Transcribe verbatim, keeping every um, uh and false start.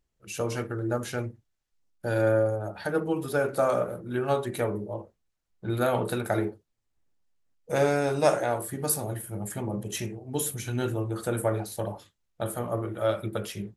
شاوشانك ريدمشن. أه حاجات برضه زي بتاع ليوناردو دي كابريو، اه اللي انا قلت لك عليه. أه لا يعني في مثلا ألف- افلام الباتشينو، بص مش هنقدر نختلف عليها الصراحه. افلام قبل آه، الباتشينو.